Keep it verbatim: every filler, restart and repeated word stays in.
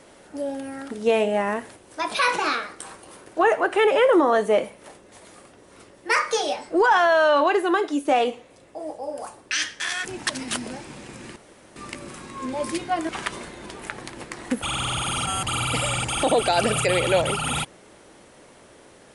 Yeah. Yeah. My papa. What what kind of animal is it? Monkey. Whoa! What does a monkey say? Oh, oh. Oh God, that's gonna be annoying.